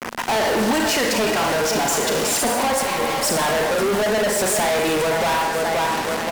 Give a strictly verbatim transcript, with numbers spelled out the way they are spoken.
Uh, what's your take on those messages? Of course, lives matter, but we live in a society where black, where black, where black